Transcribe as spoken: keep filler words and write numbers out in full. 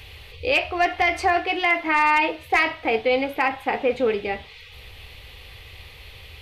एक वत्ता छ કેટલા થાય? સાત થાય, તો એને સાત સાથે જોડી દેવા।